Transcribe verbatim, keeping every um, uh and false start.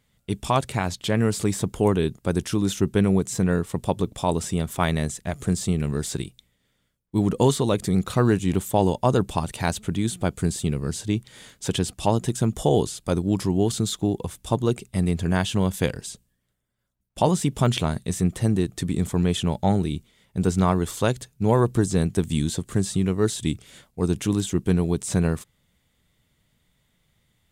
a podcast generously supported by the Julius Rabinowitz Center for Public Policy and Finance at Princeton University. We would also like to encourage you to follow other podcasts produced by Princeton University, such as Politics and Polls by the Woodrow Wilson School of Public and International Affairs. Policy Punchline is intended to be informational only and does not reflect nor represent the views of Princeton University or the Julius Rabinowitz Center.